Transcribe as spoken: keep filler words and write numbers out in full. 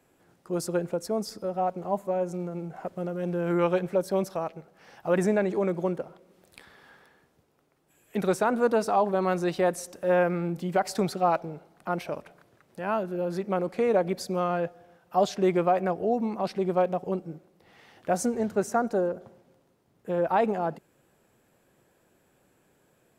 größere Inflationsraten aufweisen, dann hat man am Ende höhere Inflationsraten. Aber die sind da nicht ohne Grund da. Interessant wird das auch, wenn man sich jetzt ähm, die Wachstumsraten anschaut. Ja, also da sieht man, okay, da gibt es mal Ausschläge weit nach oben, Ausschläge weit nach unten. Das sind interessante äh, Eigenarten.